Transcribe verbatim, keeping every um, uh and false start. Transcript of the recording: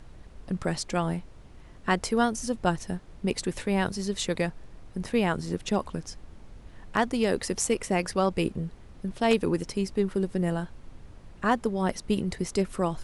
and press dry. Add two ounces of butter mixed with three ounces of sugar and three ounces of chocolate. Add the yolks of six eggs well beaten and flavour with a teaspoonful of vanilla. Add the whites beaten to a stiff froth